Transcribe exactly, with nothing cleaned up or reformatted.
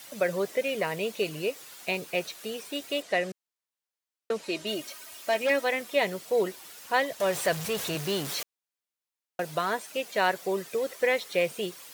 बढ़ोतरी लाने के लिए एन एच पी सी के कर्मचारियों के बीच पर्यावरण के अनुकूल फल और सब्जी के बीज और बांस के चारकोल टूथब्रश जैसी